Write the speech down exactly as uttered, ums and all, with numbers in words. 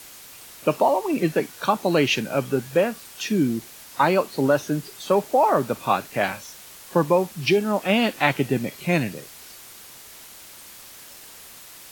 The following is a compilation of the best two I E L T S lessons so far of the podcast for both general and academic candidates.